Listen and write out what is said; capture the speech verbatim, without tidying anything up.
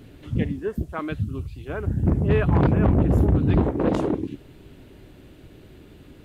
Fiscaliser, se faire mettre sous oxygène et emmener en question de décontamination.